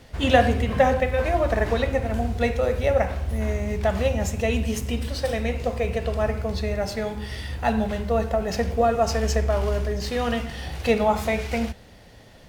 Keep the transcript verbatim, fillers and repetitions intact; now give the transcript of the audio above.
Y las distintas alternativas, pues recuerden que tenemos un pleito de quiebra eh, también, así que hay distintos elementos que hay que tomar en consideración al momento de establecer cuál va a ser ese pago de pensiones que no afecten